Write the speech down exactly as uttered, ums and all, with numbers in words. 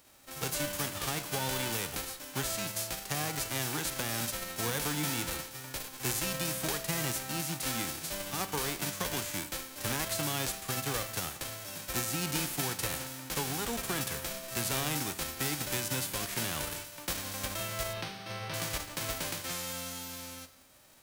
lets you print high-quality labels, receipts, tags, and wristbands wherever you need them. The Z D four ten is easy to use, operate, and troubleshoot to maximize printer uptime. The Z D four ten, the little printer designed with big business functionality.